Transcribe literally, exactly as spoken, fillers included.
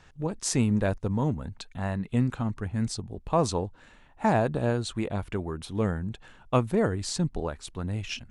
What seemed at the moment an incomprehensible puzzle had, as we afterwards learned, a very simple explanation.